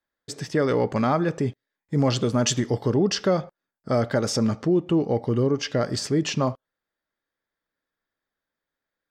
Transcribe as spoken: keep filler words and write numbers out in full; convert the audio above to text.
ste htjeli ovo ponavljati i možete označiti oko ručka, kada sam na putu, oko doručka i slično.